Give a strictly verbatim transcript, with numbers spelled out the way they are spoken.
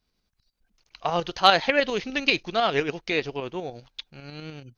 아, 또 다 해외도 힘든 게 있구나. 외- 외국계 저거도. 음,